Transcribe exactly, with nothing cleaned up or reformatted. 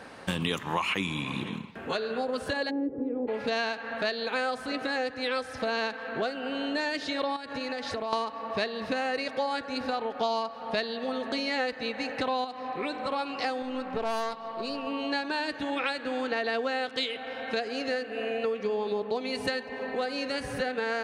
الرحيم والمرسلات عرفا فالعاصفات عصفا والناشرات نشرا فالفارقات فرقا فالملقيات ذكرا عذرا أو نذرا إنما توعدون لواقع فإذا النجوم طمست وإذا السماء